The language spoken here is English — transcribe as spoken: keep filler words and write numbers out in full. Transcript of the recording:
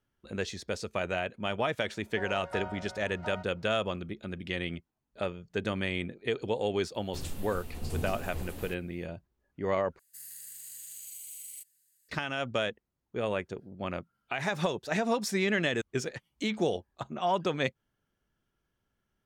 unless you specify that. My wife actually figured out that if we just added www on the on the beginning of the domain, it will always almost work without having to put in the uh, U R L. Kind of, but we all like to want to. I have hopes. I have hopes the internet is, is equal on all domains.